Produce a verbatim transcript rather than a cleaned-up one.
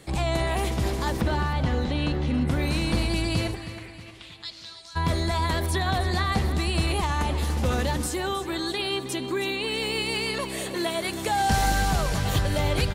Air, I finally can breathe. I know I left a life behind, but I'm too relieved to grieve. Let it go, let it go.